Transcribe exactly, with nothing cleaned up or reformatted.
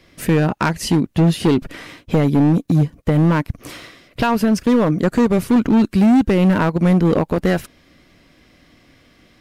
fører aktiv dødshjælp herhjemme i Danmark. Claus han skriver, jeg køber fuldt ud glidebaneargumentet og går derfor